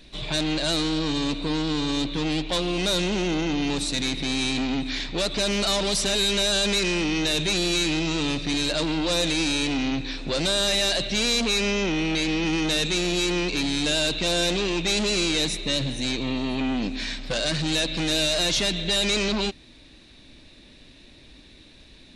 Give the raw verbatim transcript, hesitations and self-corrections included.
أن كنتم قوما مسرفين وكم أرسلنا من نبي في الأولين وما يأتيهم من نبي إلا كانوا به يستهزئون فأهلكنا أشد منهم